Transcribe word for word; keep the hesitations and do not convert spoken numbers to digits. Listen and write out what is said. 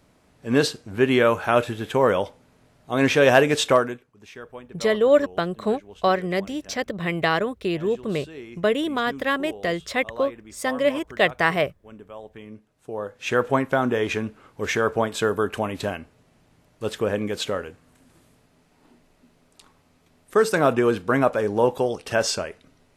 In this video how-to tutorial, I'm going to show you how to get started with the SharePoint जलोढ़ पंखों और नदी छत भंडारों के रूप में बड़ी मात्रा में तलछट को संग्रहित करता है। For SharePoint Foundation or SharePoint Server twenty ten. Let's go ahead and get started. First thing I'll do is bring up a local test site.